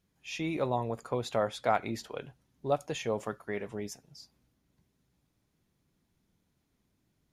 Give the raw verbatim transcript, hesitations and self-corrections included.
She, along with co-star Scott Eastwood, left the show for creative reasons.